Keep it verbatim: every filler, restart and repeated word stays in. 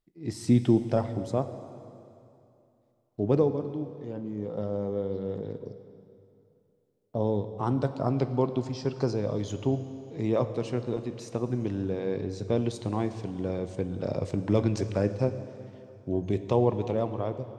السي تو بتاعهم صح. وبدأوا برضو يعني اه آه، عندك عندك برضو في شركة زي ايزوتوب، هي اكتر شركة دلوقتي بتستخدم ال- الذكاء الاصطناعي في ال في ال في البلجنز بتاعتها، وبيتطور بطريقة مرعبة.